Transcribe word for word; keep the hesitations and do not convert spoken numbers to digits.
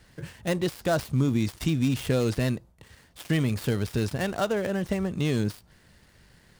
and discuss movies, T V shows, and streaming services, and other entertainment news.